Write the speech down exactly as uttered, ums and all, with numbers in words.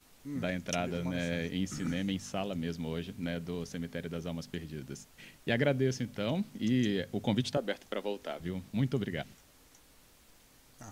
hum, da entrada, né, em cinema, em sala mesmo hoje, né, do Cemitério das Almas Perdidas. E agradeço, então, e o convite está aberto para voltar, viu? Muito obrigado.